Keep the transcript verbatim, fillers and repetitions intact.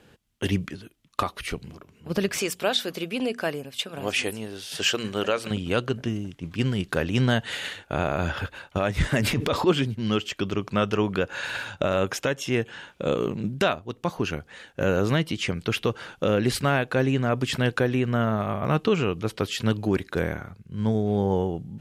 Как в чем? Вот Алексей спрашивает, рябина и калина, в чем разница? Вообще они совершенно разные ягоды, рябина и калина, они, они похожи немножечко друг на друга. Кстати, да, вот похоже. Знаете чем? То, что лесная калина, обычная калина, она тоже достаточно горькая, но